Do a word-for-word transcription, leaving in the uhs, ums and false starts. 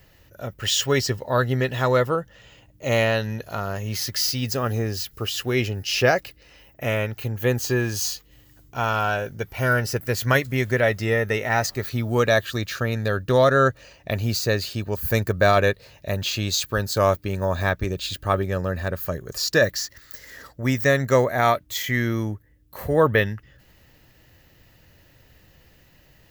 a persuasive argument, however, and uh, he succeeds on his persuasion check and convinces uh, the parents that this might be a good idea. They ask if he would actually train their daughter, and he says he will think about it, and she sprints off being all happy that she's probably going to learn how to fight with sticks. We then go out to Corbin.